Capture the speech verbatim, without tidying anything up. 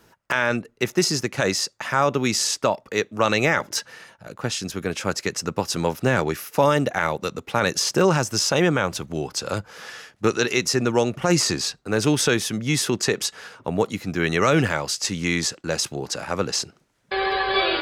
And if this is the case, how do we stop it running out? Uh, questions we're going to try to get to the bottom of now. We find out that the planet still has the same amount of water, but that it's in the wrong places. And there's also some useful tips on what you can do in your own house to use less water. Have a listen.